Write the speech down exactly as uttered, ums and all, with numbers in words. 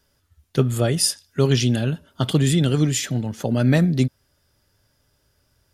Top Vice, l'original, introduisit une révolution dans le format même des